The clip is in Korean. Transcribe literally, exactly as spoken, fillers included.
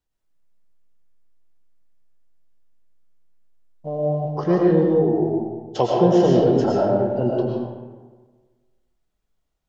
어, 그래도 접근성이 좋잖아요, 일단 또.